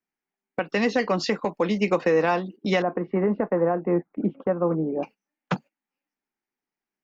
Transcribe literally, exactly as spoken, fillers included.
Pertenece al Consejo Político Federal y a la Presidencia Federal de Izquierda Unida.